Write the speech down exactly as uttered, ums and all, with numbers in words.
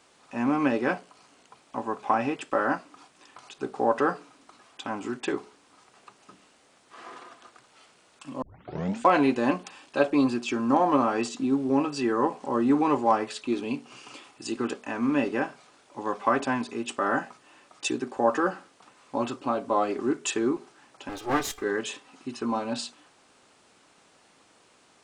m omega over pi h bar to the quarter times root two. And finally then, that means it's your normalized u one of zero, or u one of y, excuse me, is equal to m omega over pi times h bar to the quarter multiplied by root two times y squared e to the minus